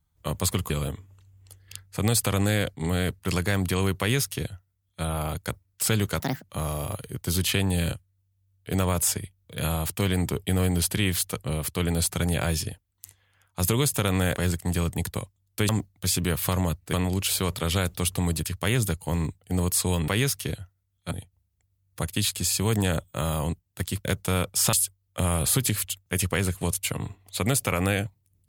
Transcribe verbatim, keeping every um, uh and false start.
поскольку делаем. С одной стороны, мы предлагаем деловые поездки, целью которых это изучение инноваций в той или иной индустрии, в той или иной стране Азии. А с другой стороны, поездок не делает никто. То есть по себе формат, он лучше всего отражает то, что мы делаем этих поездок, он инновационный. Поездки, фактически сегодня он таких, это суть их, этих поездок вот в чем. С одной стороны,